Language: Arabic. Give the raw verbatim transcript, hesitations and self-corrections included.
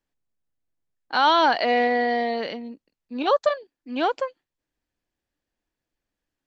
اه, آه... نيوتن. نيوتن.